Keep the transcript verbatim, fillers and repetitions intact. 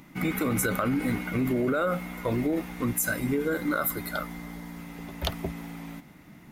Gebiete und Savannen in Angola, Kongo und Zaire in Afrika.